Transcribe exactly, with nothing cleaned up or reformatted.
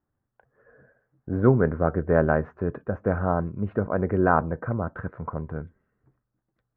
Somit war gewährleistet, dass der Hahn nicht auf eine geladene Kammer treffen konnte.